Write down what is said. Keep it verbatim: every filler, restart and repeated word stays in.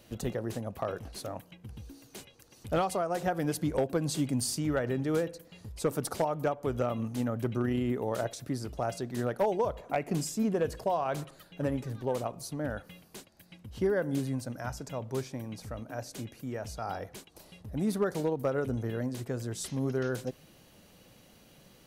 to take everything apart. So, and also I like having this be open so you can see right into it. So if it's clogged up with um, you know, debris or extra pieces of plastic, you're like, oh look, I can see that it's clogged, and then you can blow it out with some air. Here I'm using some acetal bushings from S D P S I. And these work a little better than bearings because they're smoother.